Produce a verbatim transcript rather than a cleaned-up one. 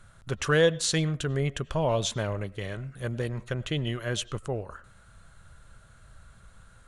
The tread seemed to me to pause now and again, and then continue as before.